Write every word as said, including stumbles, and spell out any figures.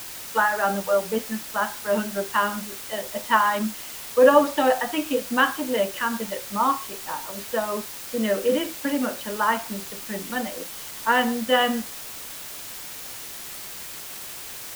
fly around the world business class for a hundred pounds a time. But also, I think it's massively a candidate's market now. So, you know, it is pretty much a license to print money. And um,